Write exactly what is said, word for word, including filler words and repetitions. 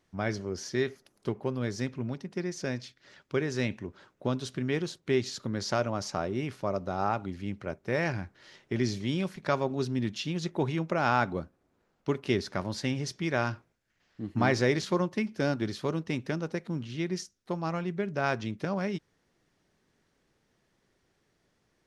Mas você tocou num exemplo muito interessante. Por exemplo, quando os primeiros peixes começaram a sair fora da água e vinham para a terra, eles vinham, ficavam alguns minutinhos e corriam para a água. Por quê? Eles ficavam sem respirar. Uhum. Mas aí eles foram tentando, eles foram tentando até que um dia eles tomaram a liberdade. Então é